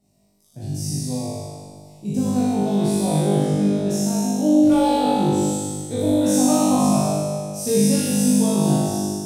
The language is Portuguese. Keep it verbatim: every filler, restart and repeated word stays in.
A gente se isola. Então eu quero contar uma história hoje, eu quero começar ao contrário da cruz. Eu vou começar lá no passado, seiscentos e cinco anos antes.